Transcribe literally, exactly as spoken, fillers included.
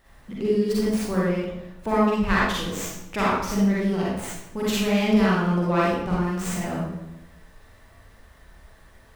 Ooze and squirted, forming patches, drops and rivulets, which ran down on the white thawing snow.